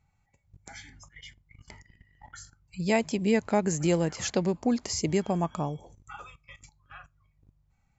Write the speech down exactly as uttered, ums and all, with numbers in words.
я тебе как сделать чтобы пульт себе помакал